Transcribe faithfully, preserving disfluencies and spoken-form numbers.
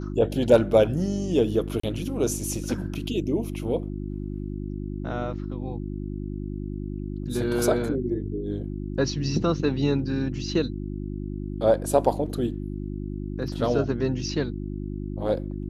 Il n'y a plus d'Albanie, il n'y a plus rien du tout là, c'est, c'est, c'est compliqué de ouf, tu vois. Ah frérot. C'est Le... pour ça que. La subsistance, elle vient de... du ciel. Ouais, ça par contre, oui. La subsistance, Clairement. elle vient du ciel. Ouais.